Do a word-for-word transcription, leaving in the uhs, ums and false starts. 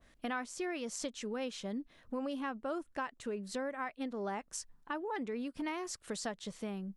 In our serious situation, when we have both got to exert our intellects, I wonder you can ask for such a thing.